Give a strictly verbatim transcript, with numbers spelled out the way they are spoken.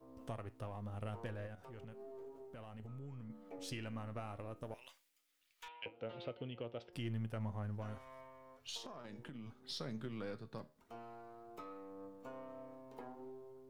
tarvittavaa määrää pelejä, jos ne pelaa niin kuin mun silmään väärällä tavalla. Että saatko Niko tästä kiinni, mitä mä hain vai? Sain kyllä, sain kyllä ja tota...